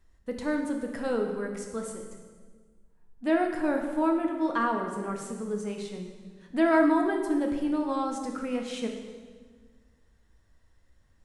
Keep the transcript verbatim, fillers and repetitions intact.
The terms of the code were explicit. There occur formidable hours in our civilization. There are moments when the penal laws decree us ship